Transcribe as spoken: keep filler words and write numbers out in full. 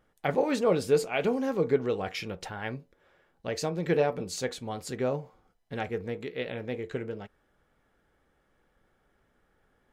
I've always noticed this. I don't have a good recollection of time. Like something could happen six months ago, and I could think, and I think it could have been like